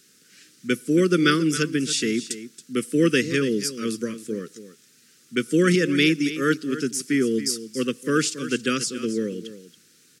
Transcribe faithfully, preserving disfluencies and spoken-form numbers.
Before the mountains had been shaped, before the hills I was brought forth. Before he had made the earth with its fields, or the first of the dust of the world.